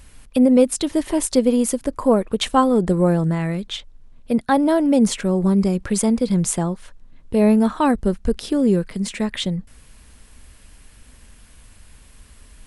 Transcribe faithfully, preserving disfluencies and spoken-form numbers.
In the midst of the festivities of the court which followed the royal marriage, an unknown minstrel one day presented himself, bearing a harp of peculiar construction.